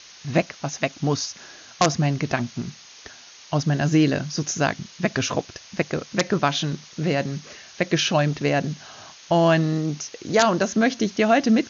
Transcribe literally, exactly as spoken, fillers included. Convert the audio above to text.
weg, was weg muss, aus meinen Gedanken, aus meiner Seele sozusagen weggeschrubbt, wegge- weggewaschen werden, weggeschäumt werden. Und ja, und das möchte ich dir heute mitgeben.